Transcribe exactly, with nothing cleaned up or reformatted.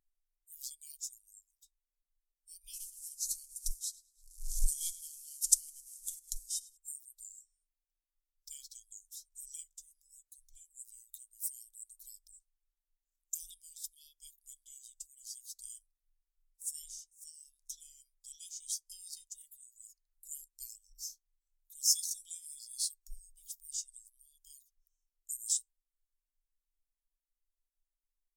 It was a natural moment. I'm not a revenge kind of person. I live my life trying to be a good person every day. Tasting notes. A link to a more complete review can be found in the copy. Alamo Smallbeck Mendoza twenty sixteen. Fresh, firm, clean, delicious, easy drinker with great balance. Consistently is a superb expression of Malbec and a